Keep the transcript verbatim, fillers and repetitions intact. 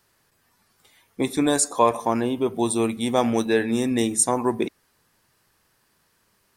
میتونست کارخانه‌ای به بزرگی و مدرنی نیسان رو به